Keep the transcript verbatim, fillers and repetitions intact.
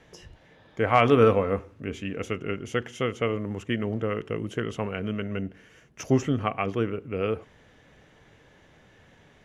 Det har aldrig været højere, vil jeg sige. Altså, så, så, så er der måske nogen, der, der udtaler sig om andet, men, men truslen har aldrig været